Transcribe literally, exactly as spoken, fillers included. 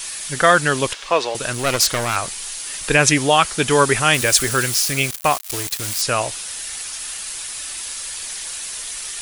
The gardener looked puzzled and let us go out, but as he locked the door behind us, we heard him singing thoughtfully to himself.